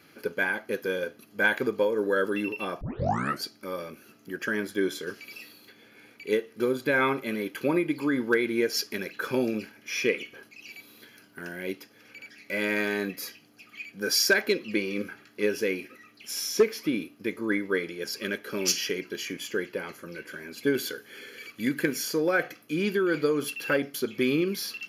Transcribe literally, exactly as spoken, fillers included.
at the back at the back of the boat or wherever you uh, uh, your transducer. It goes down in a twenty degree radius in a cone shape. All right, and the second beam is a sixty degree radius in a cone shape to shoot straight down from the transducer. You can select either of those types of beams